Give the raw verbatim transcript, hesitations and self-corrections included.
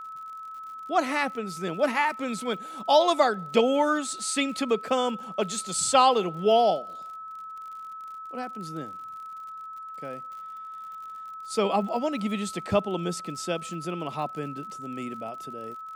What happens then? What happens when all of our doors seem to become a, just a solid wall? What happens then? Okay. So I, I want to give you just a couple of misconceptions, and I'm going to hop into to the meat about today.